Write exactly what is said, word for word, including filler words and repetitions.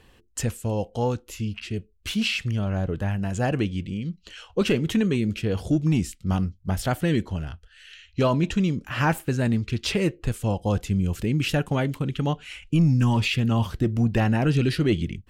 اتفاقاتی که پیش میاره رو در نظر بگیریم، اوکی میتونیم بگیم که خوب نیست، من مصرف نمی کنم، یا میتونیم حرف بزنیم که چه اتفاقاتی میفته. این بیشتر کمک میکنه که ما این ناشناخته بودنه رو جلوشو بگیریم.